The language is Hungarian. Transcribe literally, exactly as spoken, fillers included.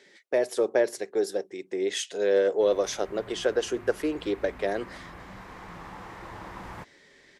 percről percre közvetítést ö, olvashatnak, és ráadásul itt a fényképeken